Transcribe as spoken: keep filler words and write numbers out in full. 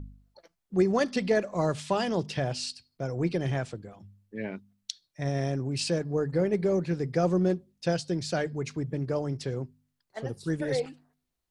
we went to get our final test about a week and a half ago. Yeah. And we said, we're going to go to the government testing site, which we've been going to and for the previous. Free.